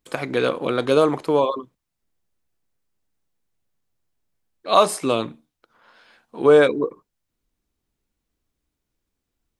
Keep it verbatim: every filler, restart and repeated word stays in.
افتح الجدول ولا الجدول مكتوبة غلط؟ اصلا و... و...